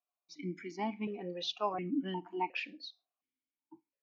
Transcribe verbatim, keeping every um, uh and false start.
in preserving and restoring their collections.